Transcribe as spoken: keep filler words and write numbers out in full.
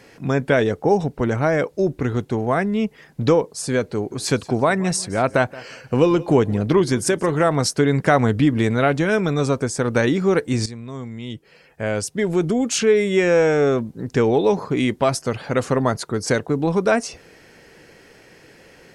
мета якого полягає у приготуванні до святу... святкування свята Великодня. Друзі, це програма «Сторінками Біблії» на Радіо М. Мене звати Середа Ігор, і зі мною мій е, співведучий, е, теолог і пастор Реформатської церкви «Благодать».